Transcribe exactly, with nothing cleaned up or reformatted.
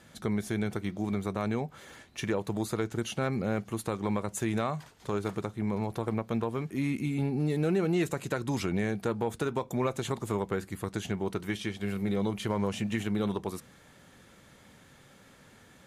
komisyjnym, takim głównym zadaniu, czyli autobusy elektryczne plus ta aglomeracyjna, to jest jakby takim motorem napędowym i, i nie, no nie, nie jest taki tak duży, nie? Te, bo wtedy była akumulacja środków europejskich, faktycznie było te dwieście siedemdziesiąt milionów, dzisiaj mamy osiemdziesiąt milionów do pozyskania.